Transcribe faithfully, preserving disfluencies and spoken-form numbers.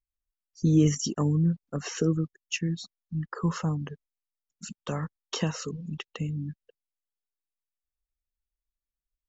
He is the owner of Silver Pictures and co-founder of Dark Castle Entertainment.